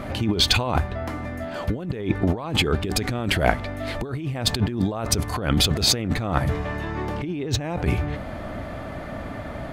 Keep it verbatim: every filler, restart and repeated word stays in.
he was taught. One day, Roger gets a contract where he has to do lots of crims of the same kind. He is happy.